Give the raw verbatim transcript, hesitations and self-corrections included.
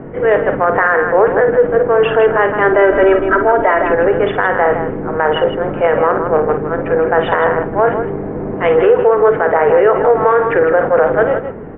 به ارتفاع البرز انتظار بارش‌های پراکنده رو داریم، اما در جنوب کشور در منشورتون کرمان، هرمزگان، جنوب و شرق فارس، تنگه هرمز و دریای عمان، جنوب خراسان